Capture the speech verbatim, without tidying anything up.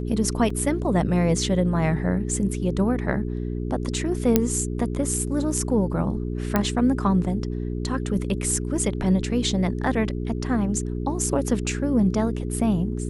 It was quite simple that Marius should admire her, since he adored her, but the truth is that this little schoolgirl, fresh from the convent, talked with exquisite penetration and uttered, at times, all sorts of true and delicate sayings.